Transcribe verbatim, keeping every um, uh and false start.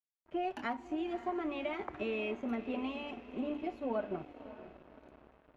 Que así de esa manera eh, se mantiene limpio su horno.